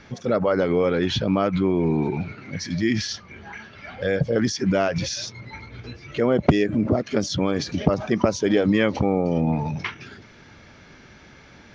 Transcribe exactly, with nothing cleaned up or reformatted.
um trabalho agora aí chamado, como é que se diz? É, Felicidades, que é um E P com quatro canções, que tem parceria minha com